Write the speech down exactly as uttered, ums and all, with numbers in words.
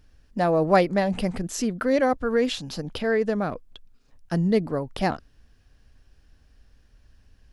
Now a white man can conceive great operations and carry them out. A Negro can't.